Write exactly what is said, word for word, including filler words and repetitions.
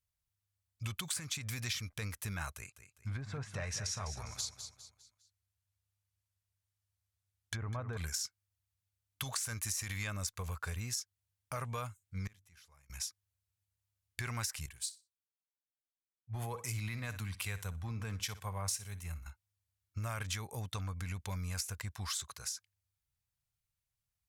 du tūkstančiai dvidešimt penkti metai. Visos teisės saugomos. Pirma dalis. Tūkstantis ir vienas pavakarys arba mirti iš laimės. Pirmas skyrius. Buvo eilinė dulkėta bundančio pavasario diena. Nardžiau automobiliu po miestą kaip užsuktas.